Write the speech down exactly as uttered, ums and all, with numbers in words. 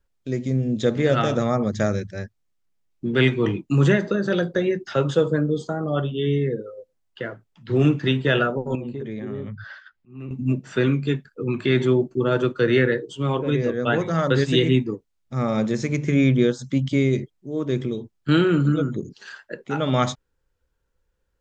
लेकिन जब भी आता है हाँ धमाल मचा देता है। बिल्कुल, मुझे तो ऐसा लगता है ये थग्स ऑफ हिंदुस्तान और ये अ, क्या धूम थ्री के अलावा धूम उनके थ्री, पूरे हाँ। फिल्म के उनके जो पूरा जो करियर है उसमें और कोई करियर है दबता वो तो, नहीं है, हाँ, बस जैसे कि, यही दो। हाँ, जैसे कि थ्री इडियट्स, पीके, वो देख लो। हम्म मतलब हम्म। तीनों मास्टर।